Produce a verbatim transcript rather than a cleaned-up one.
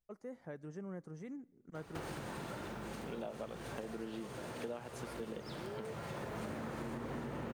قلت ايه؟ هيدروجين ونيتروجين. نيتروجين. لا غلط، هيدروجين. كده واحد صفر ليه.